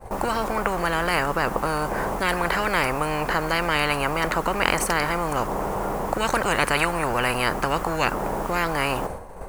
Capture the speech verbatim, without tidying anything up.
กูว่าเขาคงดูมาแล้วแหละว่าแบบเอองานมึงเท่าไหนมึงทำได้ไหมอะไรเงี้ยไม่งั้นเขาก็ไม่แอสไซน์ให้มึงหรอกกูว่าคนอื่นอาจจะยุ่งอยู่อะไรเงี้ยแต่ว่ากูอะว่าไง